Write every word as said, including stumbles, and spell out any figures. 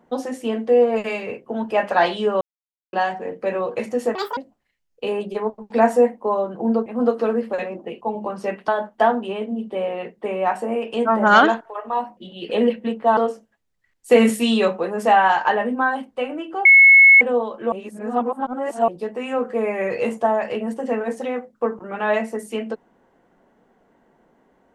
no se siente como que atraído a clases, pero este semestre eh, llevo clases con un, doc- es un doctor diferente, con conceptos tan bien y te, te hace entender Ajá. las formas y él explica los sencillos, pues, o sea, a la misma vez técnicos, pero lo que dice esa forma de desarrollo. Yo te digo que esta, en este semestre por primera vez se siento